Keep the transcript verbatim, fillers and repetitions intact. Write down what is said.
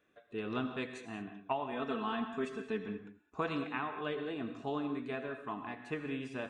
the Olympics and all the other line push that they've been putting out lately and pulling together from activities that